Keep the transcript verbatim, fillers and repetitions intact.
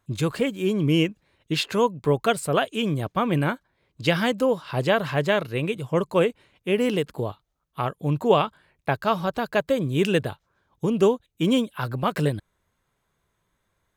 ᱡᱚᱠᱷᱮᱡ ᱤᱧ ᱢᱤᱫ ᱥᱴᱚᱠ ᱵᱨᱳᱠᱟᱨ ᱥᱟᱞᱟᱜ ᱤᱧ ᱧᱟᱯᱟᱢ ᱮᱱᱟ ᱡᱟᱦᱟᱸᱭ ᱫᱚ ᱦᱟᱡᱟᱨ ᱦᱟᱡᱟᱨ ᱨᱮᱸᱜᱮᱡ ᱦᱚᱲ ᱠᱚᱭ ᱮᱲᱮ ᱞᱮᱫ ᱠᱚᱣᱟ ᱟᱨ ᱩᱱᱠᱩᱣᱟᱜ ᱴᱟᱠᱟᱣᱦᱟᱛᱟᱣ ᱠᱟᱛᱮᱭ ᱧᱤᱨ ᱞᱮᱫᱟ ᱩᱱᱫᱚ ᱤᱧᱤᱧ ᱟᱠᱵᱟᱠ ᱞᱮᱱᱟ ᱾